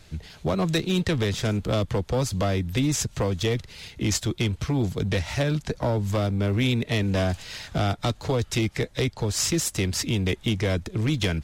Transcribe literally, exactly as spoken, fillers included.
One of the interventions uh, proposed by this project is to improve the health of uh, marine and uh, uh, aquatic ecosystems in the IGAD region.